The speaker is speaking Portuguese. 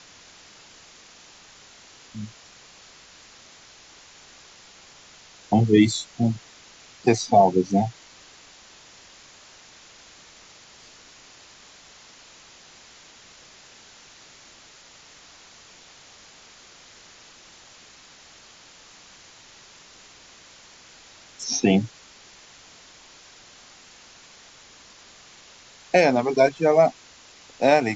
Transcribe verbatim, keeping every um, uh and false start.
Vamos ver isso com ressalvas, né? Sim. É, na verdade, ela, é,